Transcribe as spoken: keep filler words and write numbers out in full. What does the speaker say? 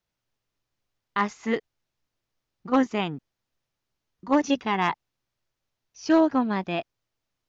明日、午前ごじから正午まで。